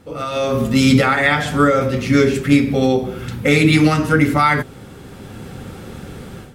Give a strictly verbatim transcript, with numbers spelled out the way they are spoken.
of the diaspora of the Jewish people, A D one thirty-five.